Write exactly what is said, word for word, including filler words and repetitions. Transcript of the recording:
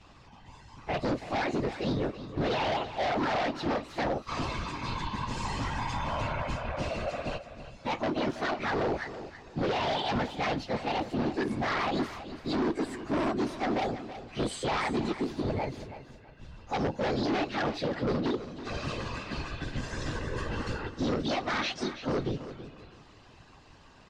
As he forces the field, влияя термоотечку. Recompensar o calor, mulher é mostrar diferença muitos bares e muitos clubes também, recheados de piscinas, como Colina Country Club e o Via Park Club.